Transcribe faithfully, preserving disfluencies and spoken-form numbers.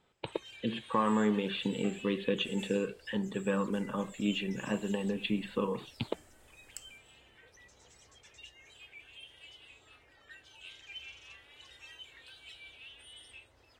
Its primary mission is research into and development of fusion as an energy source.